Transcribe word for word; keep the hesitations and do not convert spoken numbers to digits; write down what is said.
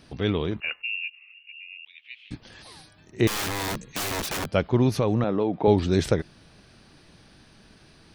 pelo, ¿eh? En Santa Cruz a una low cost de esta